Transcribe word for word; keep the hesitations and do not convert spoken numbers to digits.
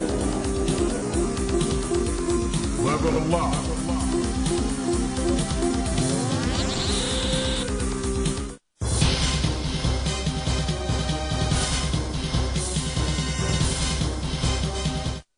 Level lock.